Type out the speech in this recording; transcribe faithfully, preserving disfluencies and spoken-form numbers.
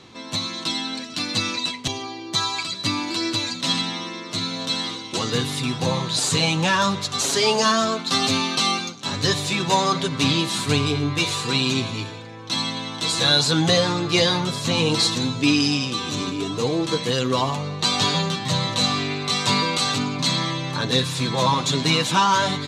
Well, if you want to sing out, sing out. And if you want to be free, be free. There's a million things to be, you know that there are. And if you want to live high,